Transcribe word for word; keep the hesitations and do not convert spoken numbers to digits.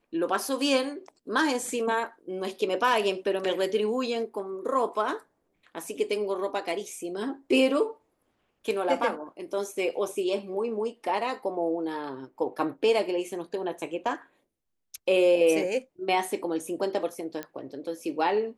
lo paso bien, más encima no es que me paguen, pero me retribuyen con ropa, así que tengo ropa carísima, pero que no la pago. Entonces, o si es muy, muy cara, como una como campera que le dicen a usted, una chaqueta, eh, Sí. me hace como el cincuenta por ciento de descuento. Entonces, igual